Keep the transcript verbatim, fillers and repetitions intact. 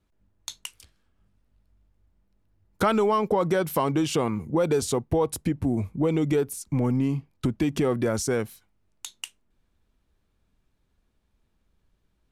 Kanu Nwankwo get foundation where they support people wey no get money to take care of themselves.